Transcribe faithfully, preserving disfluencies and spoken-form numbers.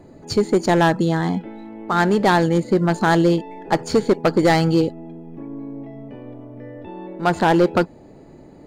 अच्छे से चला दिया है। पानी डालने से मसाले अच्छे से पक जाएंगे। मसाले पक